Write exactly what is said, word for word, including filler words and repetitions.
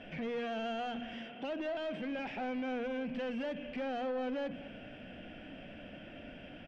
قد أفلح من تزكى وذكر